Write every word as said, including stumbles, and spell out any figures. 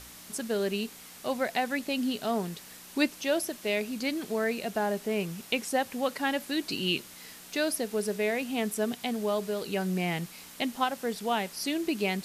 responsibility over everything he owned. With Joseph there, he didn't worry about a thing, except what kind of food to eat. Joseph was a very handsome and well-built young man, and Potiphar's wife soon began